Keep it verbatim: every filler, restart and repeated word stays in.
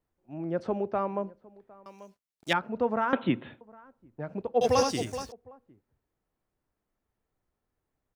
něco mu tam, nějak mu to vrátit, nějak mu to oplatit.